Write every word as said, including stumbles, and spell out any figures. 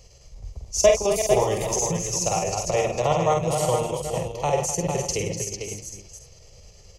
Cyclosporin is synthesized by a non-ribosomal peptide synthetase